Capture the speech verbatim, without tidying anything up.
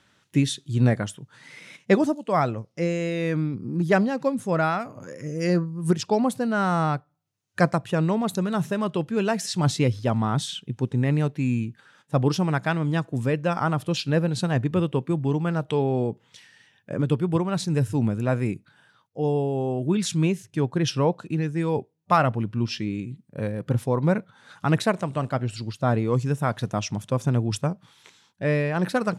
της γυναίκας του. Εγώ θα πω το άλλο. Ε, για μια ακόμη φορά ε, βρισκόμαστε να καταπιανόμαστε με ένα θέμα το οποίο ελάχιστη σημασία έχει για μας, υπό την έννοια ότι θα μπορούσαμε να κάνουμε μια κουβέντα αν αυτό συνέβαινε σε ένα επίπεδο το οποίο μπορούμε να το, με το οποίο μπορούμε να συνδεθούμε. Δηλαδή, ο Will Smith και ο Chris Rock είναι δύο πάρα πολύ πλούσιοι ε, performer. Ανεξάρτητα από το αν κάποιος τους γουστάρει ή όχι, δεν θα εξετάσουμε αυτό, αυτά είναι γούστα. Ε, ανεξάρτητα